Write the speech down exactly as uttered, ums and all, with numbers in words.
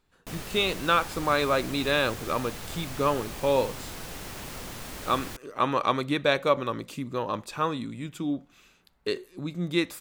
You can't knock somebody like me down because I'm going to keep going. Pause. I'm I'm I'm going to get back up and I'm going to keep going. I'm telling you, YouTube, it, we can get